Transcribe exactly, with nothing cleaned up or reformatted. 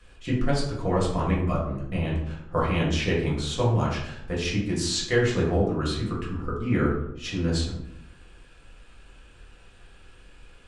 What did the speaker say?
She pressed the corresponding button, and, her hands shaking so much that she could scarcely hold the receiver to her ear, she listened.